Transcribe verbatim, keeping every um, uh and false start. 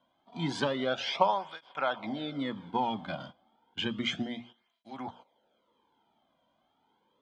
izajaszowe pragnienie Boga, żebyśmy uruchomili